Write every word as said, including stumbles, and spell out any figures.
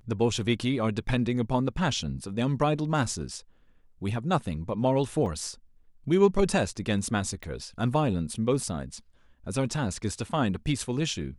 The Bolsheviki are depending upon the passions of the unbridled masses. We have nothing but moral force. We will protest against massacres and violence from both sides, as our task is to find a peaceful issue.